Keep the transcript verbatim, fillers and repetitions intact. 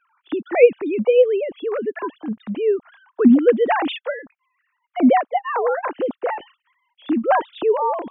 He prayed for you daily as he was accustomed to do when he lived at Eichberg. And at the hour of his death, he blessed you all